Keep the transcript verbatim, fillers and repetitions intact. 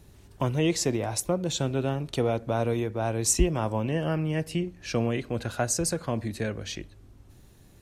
آنها یک سری اسناد نشان دادند که باید برای بررسی موانع امنیتی شما یک متخصص کامپیوتر باشید.